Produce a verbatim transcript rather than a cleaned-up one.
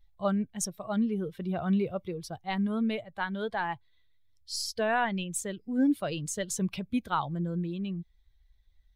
ånd, altså for åndelighed, for de her åndelige oplevelser, er noget med, at der er noget, der er større end en selv, uden for en selv, som kan bidrage med noget mening.